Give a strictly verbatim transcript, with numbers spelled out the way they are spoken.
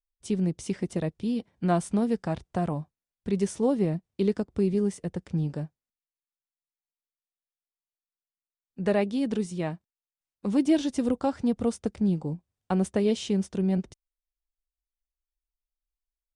активной психотерапии на основе карт Таро. Предисловие или как появилась эта книга. Дорогие друзья, вы держите в руках не просто книгу, а настоящий инструмент